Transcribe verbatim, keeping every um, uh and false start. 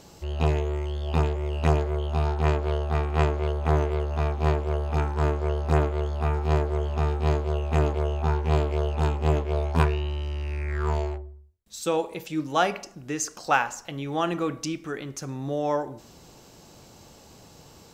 So if you liked this class and you want to go deeper into more